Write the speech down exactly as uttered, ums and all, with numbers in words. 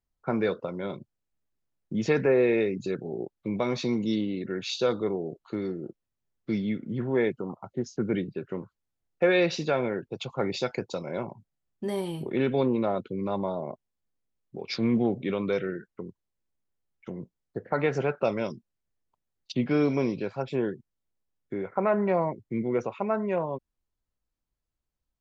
데였다면 이 세대 이제 뭐 동방신기를 시작으로 그, 그 이후, 이후에 좀 아티스트들이 이제 좀 해외 시장을 개척하기 시작했잖아요. 네. 뭐 일본이나 동남아, 뭐 중국 이런 데를 좀, 좀 타겟을 했다면 지금은 이제 사실 그 한안령, 중국에서 한안령